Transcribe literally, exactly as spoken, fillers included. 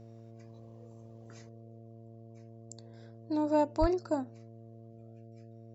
новая полька